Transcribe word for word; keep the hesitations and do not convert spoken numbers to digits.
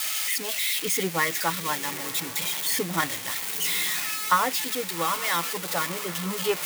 इसमें इस रिवायत का हवाला मौजूद है। सुभान अल्लाह। आज की जो दुआ मैं आपको बताने लगी हूँ ये